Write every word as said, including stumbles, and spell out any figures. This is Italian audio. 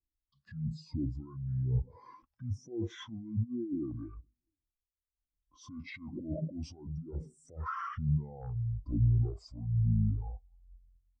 schizofrenia. Ti faccio vedere se c'è qualcosa di affascinante nella follia.